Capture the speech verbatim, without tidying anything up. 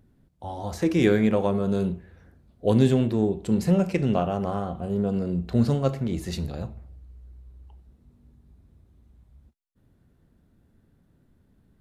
아, 세계 여행이라고 하면은 어느 정도 좀 생각해둔 나라나 아니면은 동선 같은 게 있으신가요?